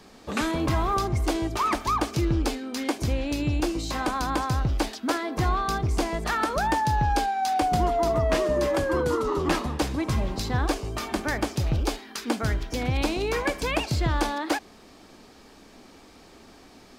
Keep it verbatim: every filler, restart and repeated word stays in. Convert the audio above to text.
My dog says to irritation. My dog says ah woo. Irritation, birthday, birthday, irritation.